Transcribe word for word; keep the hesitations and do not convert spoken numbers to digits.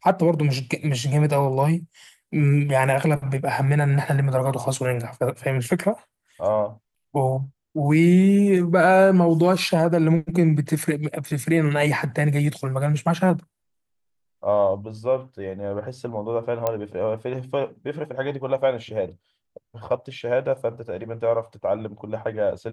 حتى برضه مش ج- مش جامد قوي والله. م، يعني اغلب بيبقى همنا ان احنا نلم درجات وخلاص وننجح. فا- فاهم الفكره؟ اه. و- وبقى موضوع الشهاده اللي ممكن بتفرق بتفرقنا عن اي حد تاني جاي يدخل المجال مش مع شهاده. اه بالظبط، يعني انا بحس الموضوع ده فعلا هو اللي بيفرق، هو في- في- بيفرق في الحاجات دي كلها فعلا الشهاده، خدت الشهاده فانت تقريبا تعرف تتعلم كل حاجه